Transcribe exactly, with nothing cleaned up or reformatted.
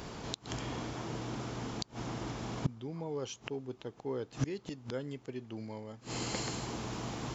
думала чтобы такое ответить да не придумала